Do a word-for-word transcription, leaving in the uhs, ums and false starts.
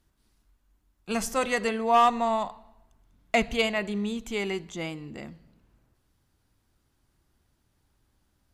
La storia dell'uomo è piena di miti e leggende.